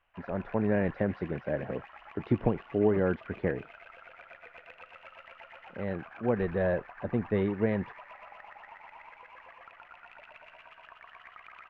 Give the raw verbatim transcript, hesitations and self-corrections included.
He's on twenty-nine attempts against Idaho for two point four yards per carry. And what did, uh, I think they ran